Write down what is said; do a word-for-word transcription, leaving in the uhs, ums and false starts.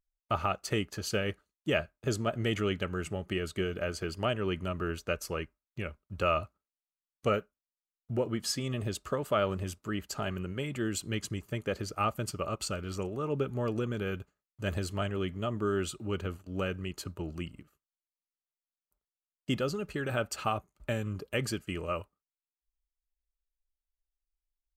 a hot take to say, yeah, his major league numbers won't be as good as his minor league numbers. That's like, you know, duh. But what we've seen in his profile in his brief time in the majors makes me think that his offensive upside is a little bit more limited than his minor league numbers would have led me to believe. He doesn't appear to have top-end exit velo.